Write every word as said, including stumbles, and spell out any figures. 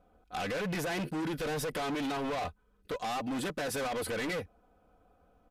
اگر ڈیزائن پوری طرح سے کامل نہ ہوا تو آپ مجھے پیسے واپس کریں گے؟